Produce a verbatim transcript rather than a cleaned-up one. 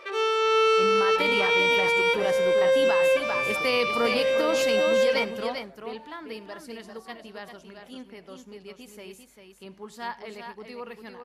En materia de infraestructuras educativas, este proyecto se incluye dentro del Plan de Inversiones Educativas dos mil quince dos mil dieciséis que impulsa el Ejecutivo Regional.